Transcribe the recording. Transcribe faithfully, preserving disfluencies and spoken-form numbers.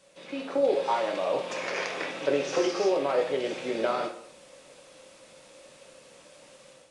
Pretty cool, I M O. I mean, it's pretty cool in my opinion if you non-